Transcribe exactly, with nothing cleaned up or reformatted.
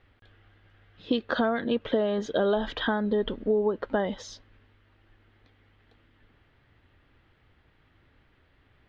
He currently plays a left-handed Warwick bass.